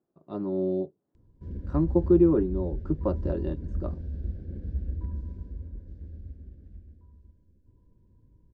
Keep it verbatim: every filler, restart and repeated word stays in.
あの、韓国料理のクッパってあるじゃないですか。